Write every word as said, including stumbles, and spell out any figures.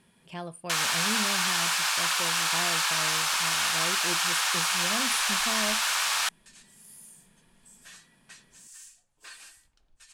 California, and we know how destructive wildfires are, right? It just is one small